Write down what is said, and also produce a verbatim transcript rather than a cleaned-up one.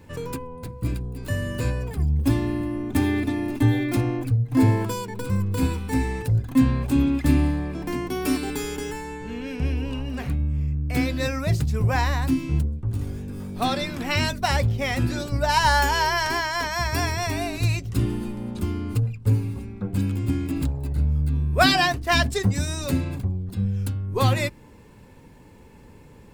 Holding hands by candlelight, while I'm touching you, what it